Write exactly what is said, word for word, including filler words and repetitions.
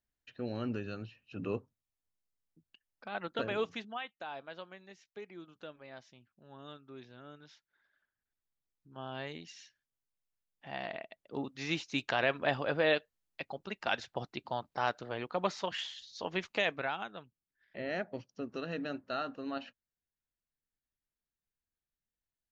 Acho que um ano, dois anos, judô. Cara, eu também, eu Tá. fiz Muay Thai, mais ou menos nesse período também, assim, um ano, dois anos, mas é, eu desisti, cara, é, é, é é complicado esporte de contato, velho, o cara só, só vive quebrado. É, pô, tô todo arrebentado, todo machucado.